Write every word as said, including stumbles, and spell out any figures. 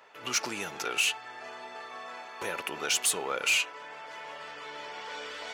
dos clientes, perto das pessoas.